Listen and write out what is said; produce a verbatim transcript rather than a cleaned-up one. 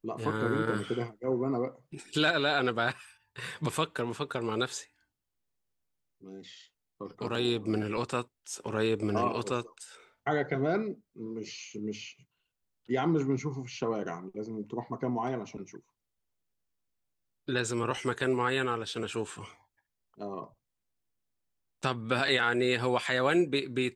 لا فكر انت، يا انا كده هجاوب انا بقى. لا لا، انا ب... بفكر بفكر مع نفسي. ماشي فكر قريب و... من القطط. قريب من اه القطط. بالظبط. حاجة كمان، مش مش يا عم مش بنشوفه في الشوارع، لازم تروح مكان معين عشان نشوفه. لازم اروح مكان معين علشان اشوفه. اه. طب يعني هو حيوان بي...